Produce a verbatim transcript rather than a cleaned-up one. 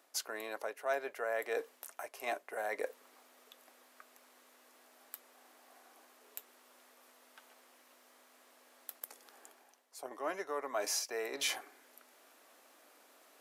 screen. If I try to drag it, I can't drag it. So I'm going to go to my stage.